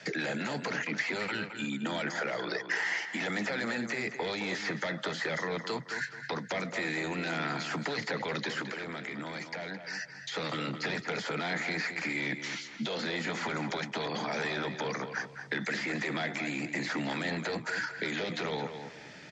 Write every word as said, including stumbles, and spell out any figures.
la no prescripción y no al fraude. Y lamentablemente hoy ese pacto se ha roto por parte de una supuesta Corte Suprema que no es tal. Son tres personajes que dos de ellos fueron puestos a dedo por el presidente Macri en su momento, el otro